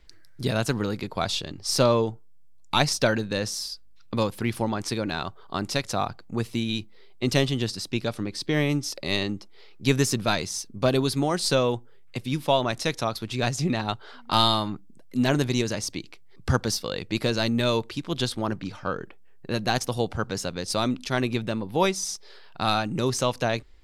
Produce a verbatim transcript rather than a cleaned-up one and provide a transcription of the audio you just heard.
Yeah, that's a really good question. So I started this about three, four months ago now on TikTok with the intention just to speak up from experience and give this advice. But it was more so, if you follow my TikToks, which you guys do now, um, none of the videos I speak purposefully, because I know people just want to be heard. That's the whole purpose of it. So I'm trying to give them a voice, uh, no self-diagnosis.